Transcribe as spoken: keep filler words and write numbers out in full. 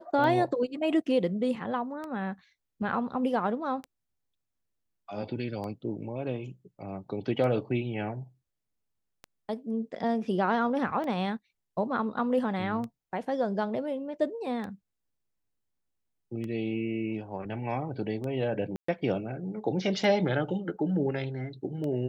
tới á, Ồ, tôi với mấy đứa kia định đi Hạ Long á, mà mà ông ông đi rồi đúng không? ờ, tôi đi rồi, tôi cũng mới đi. Ờ, cần tôi cho lời khuyên gì không? Ờ, ờ, thì gọi ông để hỏi nè. Ủa mà ông ông đi hồi Ừ. nào? Phải phải gần gần để mới, mới tính nha. Tôi đi hồi năm ngoái mà tôi đi với gia đình, chắc giờ nó, nó cũng xem xem vậy đó, cũng cũng mùa này nè, cũng mùa